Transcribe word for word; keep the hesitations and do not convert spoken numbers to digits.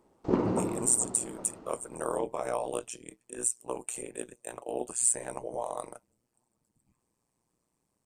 The Institute of Neurobiology is located in Old San Juan.